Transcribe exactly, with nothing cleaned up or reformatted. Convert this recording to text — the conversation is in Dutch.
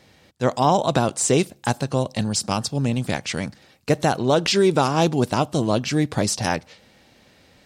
They're all about safe, ethical, and responsible manufacturing. Get that luxury vibe without the luxury price tag.